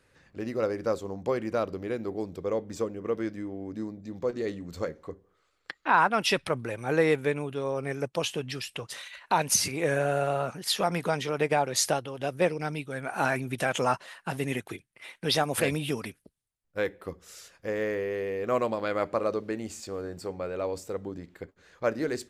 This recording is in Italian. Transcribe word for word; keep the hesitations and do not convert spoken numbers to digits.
Le dico la verità, sono un po' in ritardo, mi rendo conto, però ho bisogno proprio di un, di un- di un po' di aiuto, ecco. Ah, non c'è problema, lei è venuto nel posto giusto. Anzi, eh, il suo amico Angelo De Caro è stato davvero un amico e- a invitarla a venire qui. Noi siamo fra i Ecco. migliori. Ecco, Eh, no, no, ma mi ha parlato benissimo, insomma, della vostra boutique. Guardi, io le,